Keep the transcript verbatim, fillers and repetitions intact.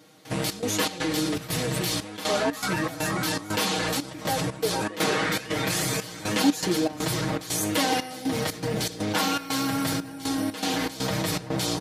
Musila.